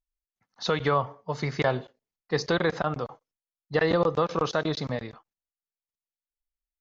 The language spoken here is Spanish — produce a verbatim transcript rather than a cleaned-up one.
soy yo, oficial, que estoy rezando. ya llevo dos rosarios y medio.